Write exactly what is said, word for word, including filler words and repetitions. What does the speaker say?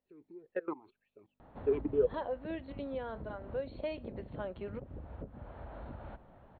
Çünkü her zaman çıkıştan sevebiliyor. Ha öbür dünyadan böyle şey gibi sanki ruh